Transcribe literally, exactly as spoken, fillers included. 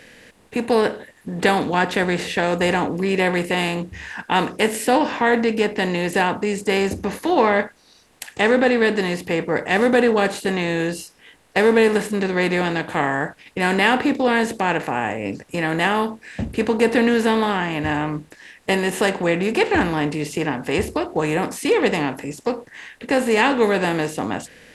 people don't watch every show. They don't read everything. Um, it's so hard to get the news out these days. Before, everybody read the newspaper. Everybody watched the news. Everybody listened to the radio in their car. You know, now people are on Spotify. You know, now people get their news online. Um, and it's like, where do you get it online? Do you see it on Facebook? Well, you don't see everything on Facebook because the algorithm is so messed up.